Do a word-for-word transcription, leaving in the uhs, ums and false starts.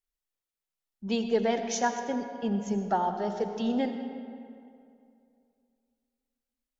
Die Gewerkschaften in Simbabwe verdienen